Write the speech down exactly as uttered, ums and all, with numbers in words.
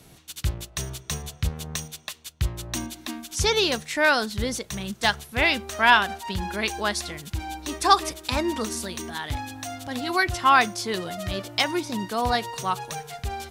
City of Churro's visit made Duck very proud of being Great Western. He talked endlessly about it, but he worked hard too and made everything go like clockwork.